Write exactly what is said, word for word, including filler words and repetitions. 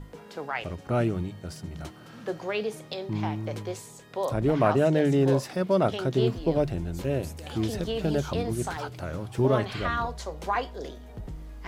바로 브라이온이었습니다. 음, 다리오 마리아넬리는 세 번 아카데미 후보가 됐는데 그 세 편의 감독이 다 같아요. 조 라이트가